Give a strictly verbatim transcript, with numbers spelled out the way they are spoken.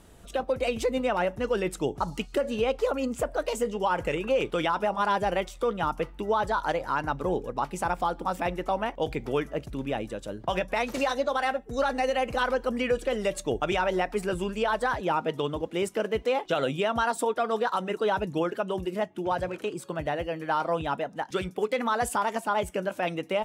उसका कोई टेंशन ही नहीं है भाई अपने को, लेट्स गो। अब दिक्कत ये है कि हम इन सब का कैसे जुगाड़ करेंगे। तो यहाँ पे हमारा आजा रेडस्टोन, यहाँ पे तू आजा, अरे आना ब्रो, और बाकी सारा फालतू मास फेंक देता हूँ मैं। ओके गोल्ड तू भी आई जा, चल। ओके पैंट भी आगे, तो हमारे यहाँ पे पूरा नेदरराइट कार्बन कंप्लीट हो चुका है, लेट्स गो। अभी यहाँ पे लैपिस लजूली आजा, यहाँ पे दोनों को प्लेस कर देते हैं। चलो ये हमारा सॉर्ट आउट हो गया। अब मेरे को यहाँ पे गोल्ड का ब्लॉक दिख रहा है, तू आजा बेटे, इसको मैं डायरेक्ट अंदर डाल रहा हूँ। यहाँ पे अपना जो इंपोर्टेंट माल है सारा का सारा इसके अंदर फेंक देते हैं।